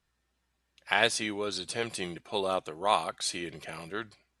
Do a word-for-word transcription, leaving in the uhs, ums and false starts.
As he was attempting to pull out the rocks he encountered